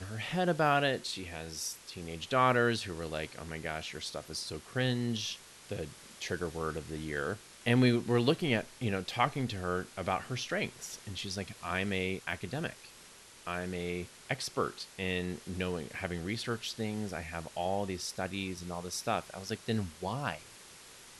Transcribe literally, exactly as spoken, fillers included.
her head about it. She has teenage daughters who were like, oh my gosh, your stuff is so cringe, the trigger word of the year. And we were looking at, you know, talking to her about her strengths. And she's like, I'm a academic. I'm a expert in knowing, having researched things. I have all these studies and all this stuff. I was like, then why?